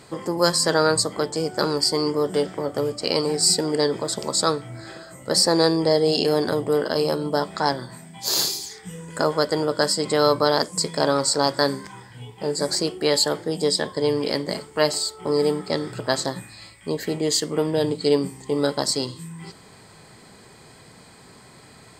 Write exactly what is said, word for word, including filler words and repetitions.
Petugas serangan Sokoci Hitam mesin bordir Kota W C N sembilan nol nol. Pesanan dari Iwan Abdul Ayam Bakar, Kabupaten Bekasi, Jawa Barat, Cikarang Selatan. Transaksi via Shopee, jasa kirim di Ente Express, pengirimkan perkasa. Ini video sebelum dan dikirim. Terima kasih.